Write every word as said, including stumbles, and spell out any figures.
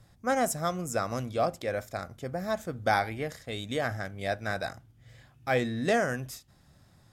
من از همون زمان یاد گرفتم که به حرف بقیه خیلی اهمیت ندم. I learned